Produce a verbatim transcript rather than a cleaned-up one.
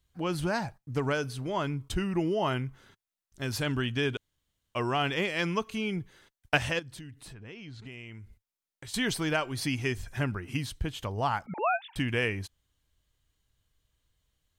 was that. The Reds won two to one as Hembree did a run. And looking ahead to today's game, seriously, that we see Heath Hembree. He's pitched a lot two days.